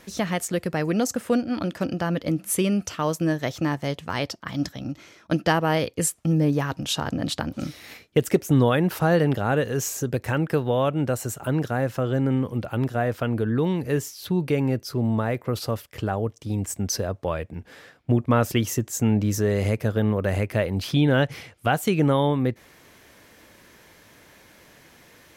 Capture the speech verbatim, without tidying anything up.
Sicherheitslücke bei Windows gefunden und konnten damit in Zehntausende Rechner weltweit eindringen. Und dabei ist ein Milliardenschaden entstanden. Jetzt gibt es einen neuen Fall, denn gerade ist bekannt geworden, dass es Angreiferinnen und Angreifern gelungen ist, Zugänge zu Microsoft Cloud-Diensten zu erbeuten. Mutmaßlich sitzen diese Hackerinnen oder Hacker in China. Was sie genau mit